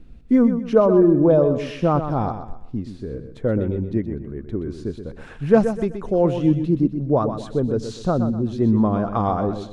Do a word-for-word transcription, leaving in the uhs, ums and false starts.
"You jolly well shut up," he said, turning indignantly to his sister. "Just because you did it once when the sun was in my eyes,